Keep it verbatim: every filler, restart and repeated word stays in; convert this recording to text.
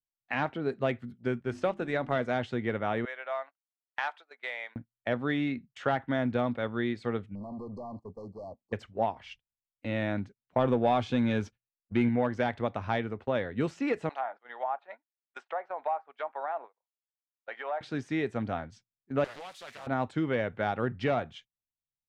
after the like the the stuff that the umpires actually get evaluated on after the game, every TrackMan dump, every sort of number dump that they get, it's washed. And part of the washing is being more exact about the height of the player. You'll see it sometimes when you're watching. The strike zone box will jump around a little. Like you'll actually see it sometimes. Like watch like an Altuve at bat or a Judge.